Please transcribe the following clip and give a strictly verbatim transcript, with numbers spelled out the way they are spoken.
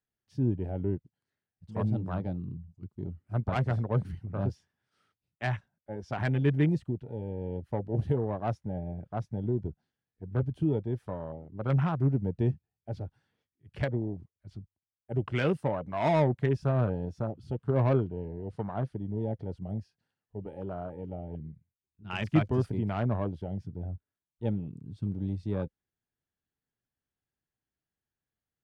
tid i det her løb. Jeg tror også, han brækker en rygvæv. Han brækker en rygvæv ja. også. Ja, så han er lidt vingeskudt øh, for at bruge det over resten af, resten af løbet. Hvad betyder det for... Hvordan har du det med det? Altså, kan du... Altså, er du glad for, at nå, okay, så, så, så kører holdet øh, jo for mig, fordi nu er jeg klassementsgruppe, eller, eller en... Nej, skidt både for dine egne holdchance, det her. Jamen, som du lige siger,